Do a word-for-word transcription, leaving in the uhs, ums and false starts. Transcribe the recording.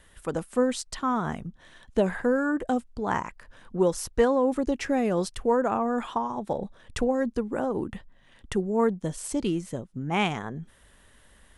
For the first time, the herd of black will spill over the trails toward our hovel, toward the road, toward the cities of man.